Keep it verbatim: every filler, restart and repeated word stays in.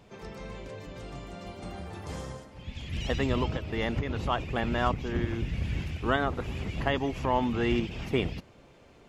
Having a look at the antenna site plan now to run out the cable from the tent.